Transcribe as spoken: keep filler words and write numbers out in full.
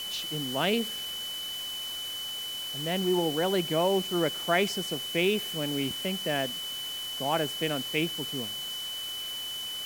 in life. And then we will really go through a crisis of faith when we think that God has been unfaithful to us.